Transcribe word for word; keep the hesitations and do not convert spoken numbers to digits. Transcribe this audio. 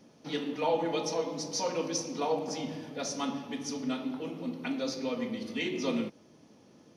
Ihrem Glauben, Überzeugungspseudowissen glauben Sie, dass man mit sogenannten Un- und Andersgläubigen nicht reden soll.